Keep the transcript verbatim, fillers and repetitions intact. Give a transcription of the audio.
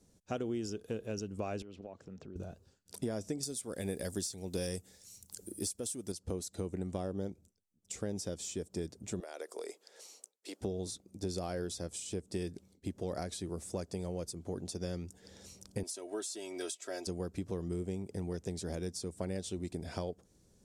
How do we as, as advisors walk them through that? Yeah, I think since we're in it every single day, especially with this post-COVID environment, trends have shifted dramatically. People's desires have shifted. People are actually reflecting on what's important to them. And so we're seeing those trends of where people are moving and where things are headed. So financially, we can help